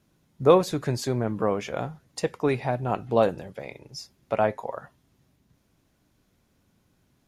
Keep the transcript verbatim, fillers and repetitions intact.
Those who consume ambrosia typically had not blood in their veins, but ichor.